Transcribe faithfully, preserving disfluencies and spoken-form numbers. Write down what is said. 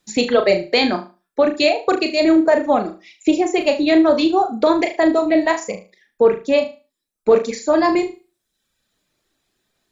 ciclopenteno. ¿Por qué? Porque tiene un carbono. Fíjense que aquí yo no digo dónde está el doble enlace. ¿Por qué? Porque solamente